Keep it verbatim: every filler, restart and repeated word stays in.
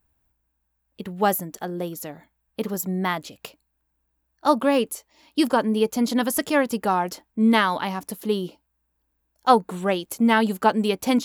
It wasn't a laser. It was magic. Oh, great. You've gotten the attention of a security guard. Now I have to flee. Oh, great. Now you've gotten the attention